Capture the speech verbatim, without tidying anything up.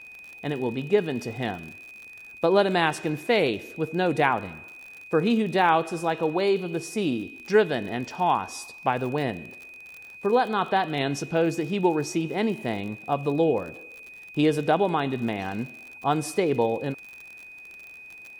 and it will be given to him. But let him ask in faith, with no doubting. For he who doubts is like a wave of the sea, driven and tossed by the wind. For let not that man suppose that he will receive anything of the Lord. He is a double-minded man, unstable in